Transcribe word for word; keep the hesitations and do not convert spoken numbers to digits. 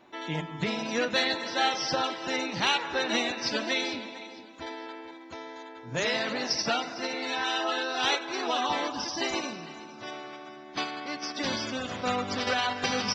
In the event of something happening to me, there is something I would like you all to see. It's just a photograph of